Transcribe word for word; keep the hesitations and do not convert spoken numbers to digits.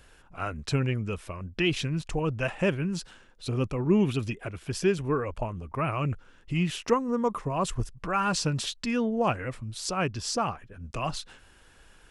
and turning the foundations toward the heavens, so that the roofs of the edifices were upon the ground, he strung them across with brass and steel wire from side to side, and thus